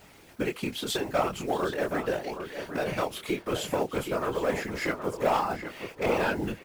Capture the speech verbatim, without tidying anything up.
but it keeps us in God's Word every day. That helps keep us focused on our relationship with God. And